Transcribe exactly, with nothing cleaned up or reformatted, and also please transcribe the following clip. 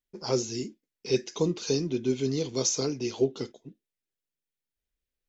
Ase est contraint de devenir vassal des Rokkaku.